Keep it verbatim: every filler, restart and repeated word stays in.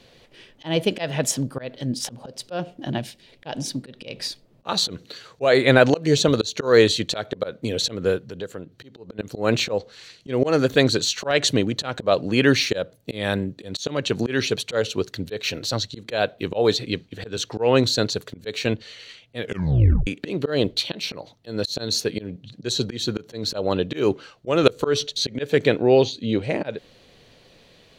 And I think I've had some grit and some chutzpah, and I've gotten some good gigs. Awesome. Well, and I'd love to hear some of the stories you talked about, you know, some of the, the different people who have been influential. You know, one of the things that strikes me, we talk about leadership, and and so much of leadership starts with conviction. It sounds like you've got, you've always, you've, you've had this growing sense of conviction and being very intentional in the sense that, you know, this is, these are the things I want to do. One of the first significant roles you had